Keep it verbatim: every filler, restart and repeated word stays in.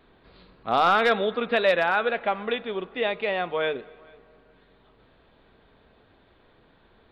ആകെ മൂത്രിച്ചല്ലേ, രാവിലെ കംപ്ലീറ്റ് വൃത്തിയാക്കിയാണ് ഞാൻ പോയത്.